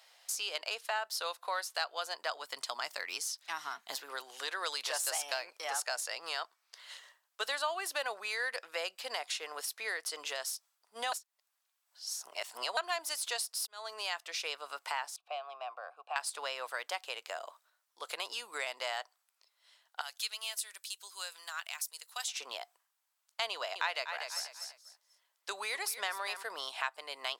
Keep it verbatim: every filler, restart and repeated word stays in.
and A F A B, so of course that wasn't dealt with until my thirties, uh-huh. as we were literally just, just discuss- yep. discussing. Yep. But there's always been a weird, vague connection with spirits and just no. Sometimes it's just smelling the aftershave of a past family member who passed away over a decade ago. Looking at you, Granddad. Uh, giving answer to people who have not asked me the question yet. Anyway, anyway I, digress. I digress. The weirdest, the weirdest memory, memory for me happened in nineteen